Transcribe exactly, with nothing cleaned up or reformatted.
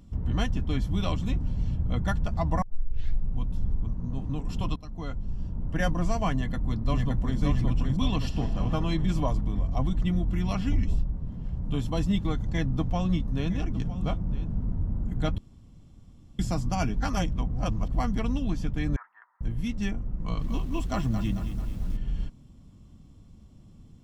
Понимаете? То есть вы должны как-то обратно, вот, ну, ну, что-то такое, преобразование какое-то должно произойти. Вот было что-то, вот оно и без вас было, а вы к нему приложились, то есть возникла какая-то дополнительная энергия, да, которую вы создали, она, ну, ладно, к вам вернулась эта энергия в виде, ну, ну скажем, денег.